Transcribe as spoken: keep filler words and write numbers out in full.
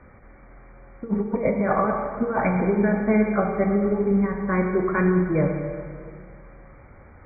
So wurde der Ortsflur ein Gräberfeld aus der Merowingerzeit lokalisiert.